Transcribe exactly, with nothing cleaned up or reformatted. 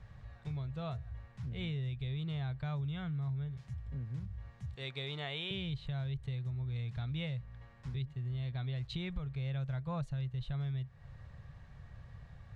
Un montón. Uh-huh. Y desde que vine acá a Unión, más o menos. Uh-huh. Desde que vine ahí, ya, viste, como que cambié. Viste, tenía que cambiar el chip porque era otra cosa, viste, ya me metí.